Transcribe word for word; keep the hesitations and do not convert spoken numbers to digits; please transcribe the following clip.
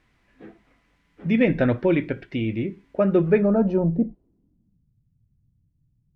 Diventano polipeptidi quando vengono aggiunti